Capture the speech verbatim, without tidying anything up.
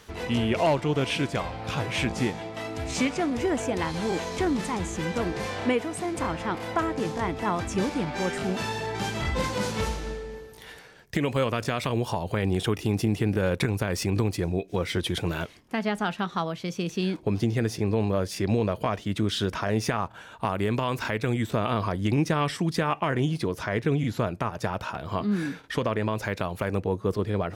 以澳洲的视角看世界，时政热线栏目正在行动，每周三早上八点半到九点播出。听众朋友，大家上午好，欢迎您收听今天的正在行动节目，我是曲胜南。大家早上好，我是谢欣。我们今天的行动的节目呢，话题就是谈一下啊，联邦财政预算案哈，赢家输家二零一九财政预算大家谈哈。嗯，说到联邦财长弗莱登伯格昨天晚上